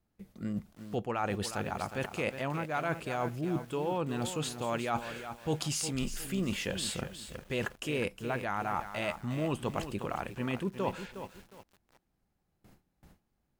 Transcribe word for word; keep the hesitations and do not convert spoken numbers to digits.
popolare questa gara, perché è una gara che ha avuto nella sua storia pochissimi finishers, perché la gara è molto particolare. Prima di tutto